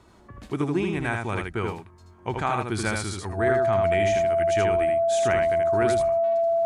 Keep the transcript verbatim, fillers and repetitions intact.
With a lean and athletic build, Okada possesses a rare combination of agility, strength, and charisma.